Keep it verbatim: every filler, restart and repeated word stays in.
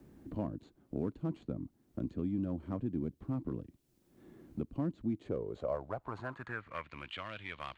parts or touch them until you know how to do it properly. The parts we chose are representative of the majority of objects.